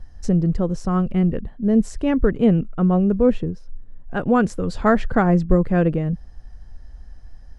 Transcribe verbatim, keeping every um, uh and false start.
listened until the song ended, then scampered in among the bushes. At once those harsh cries broke out again.